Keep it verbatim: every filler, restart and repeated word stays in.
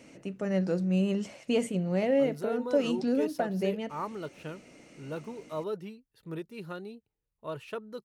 tipo en el dos mil diecinueve de pronto, Alzheimer रोग incluso के en सबसे pandemia. आम लक्षण लघु अवधि स्मृति हानि और शब्द